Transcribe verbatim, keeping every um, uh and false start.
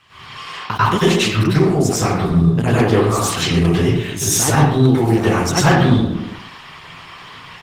A teď tu druhou zadní radělnost přírody zadní povídá zadní.